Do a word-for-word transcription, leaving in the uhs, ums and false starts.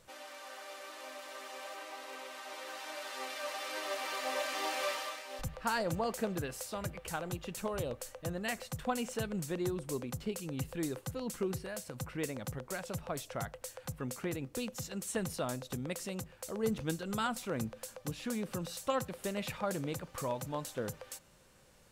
Hi and welcome to this Sonic Academy tutorial. In the next twenty-seven videos we'll be taking you through the full process of creating a progressive house track. From creating beats and synth sounds to mixing, arrangement and mastering. We'll show you from start to finish how to make a prog monster.